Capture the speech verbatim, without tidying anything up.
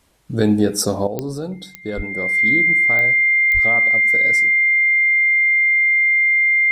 Wenn wir zu Hause sind, werden wir auf jeden Fall Bratapfel essen.